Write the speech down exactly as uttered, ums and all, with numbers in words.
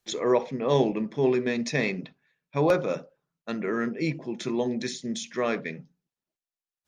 are often old and poorly maintained, however, and are unequal to long-distance driving.